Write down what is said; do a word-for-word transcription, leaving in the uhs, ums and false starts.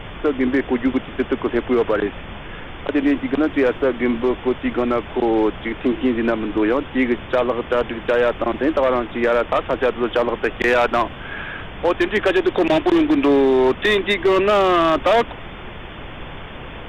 sa gimbe ko jugu ti te ko sepu yo pare ade ne jigna ti asa gimbe ko ti gana ko ti thinking dina mando yo ti chala ta ti jaya ta te tawaran ti yara ta sa ja do chala ta ke ya na o tinti ka je ko mampu ngundo tinti gana ta